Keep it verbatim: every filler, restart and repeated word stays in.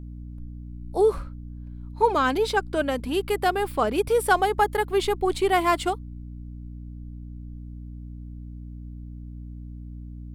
ઉહ, હું માની શકતો નથી કે તમે ફરીથી સમયપત્રક વિશે પૂછી રહ્યા છો.